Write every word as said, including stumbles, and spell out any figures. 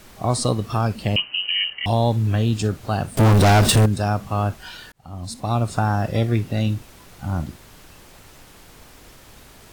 Also, the podcast, all major platforms, iTunes, iPod, uh, Spotify, everything. Um,